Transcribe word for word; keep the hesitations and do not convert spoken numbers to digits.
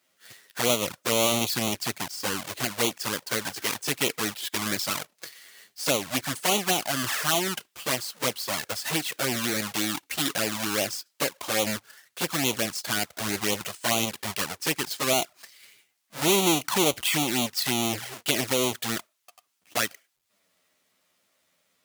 However, there are only so many tickets, so you can't wait till October to get a ticket or you're just going to miss out. So you can find that on the Hound Plus website. That's H O U N D P L U S dot com. Click on the events tab and you'll be able to find and get the tickets for that. Really cool opportunity to get involved in like